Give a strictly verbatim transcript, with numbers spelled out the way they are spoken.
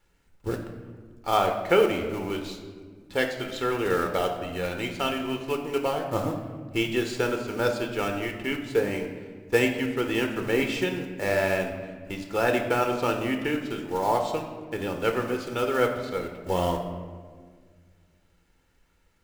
Uh, Cody, who was texted us earlier about the uh, Nissan he was looking to buy, uh-huh. he just sent us a message on YouTube saying, thank you for the information, and he's glad he found us on YouTube, says we're awesome, and he'll never miss another episode. Wow.